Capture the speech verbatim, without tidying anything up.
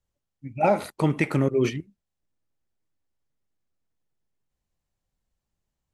bizarre comme technologie.